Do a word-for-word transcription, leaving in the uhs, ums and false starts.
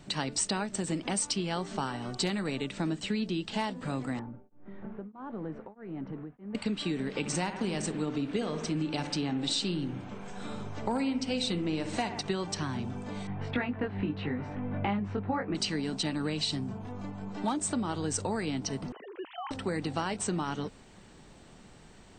Type starts as an S T L file generated from a three D C A D program. The model is oriented within the computer exactly as it will be built in the F D M machine. Orientation may affect build time, strength of features, and support material generation. Once the model is oriented, software divides the model